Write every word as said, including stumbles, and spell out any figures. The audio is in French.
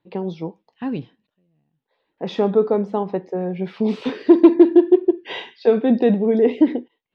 quinze jours. Ah oui. Ah, je suis un peu comme ça en fait, heu, je fonce. Je suis un peu une tête brûlée.